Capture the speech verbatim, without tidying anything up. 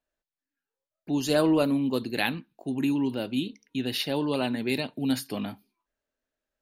Poseu-lo en un got gran, cobriu-lo de vi i deixeu-lo a la nevera una estona.